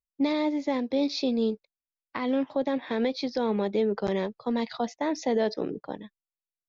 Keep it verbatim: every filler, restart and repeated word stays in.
نه عزیزم بنشینین. الان خودم همه چیزو آماده میکنم. کمک خواستم صداتون میکنم.